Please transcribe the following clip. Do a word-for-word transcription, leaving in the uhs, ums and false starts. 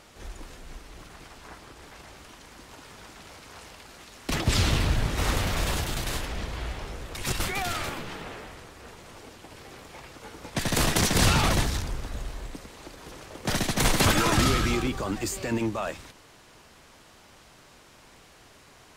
U A V recon is standing by.